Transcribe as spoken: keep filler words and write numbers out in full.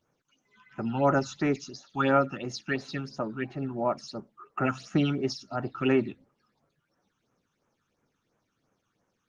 The modal stage is where the expressions of written words of grapheme is articulated.